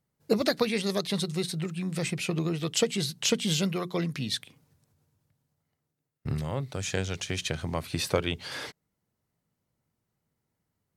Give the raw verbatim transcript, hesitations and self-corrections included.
No bo tak powiedziałeś, że w dwa tysiące dwudziestym drugim właśnie przyszło do trzeci, trzeci z rzędu rok olimpijski. No, to się rzeczywiście chyba w historii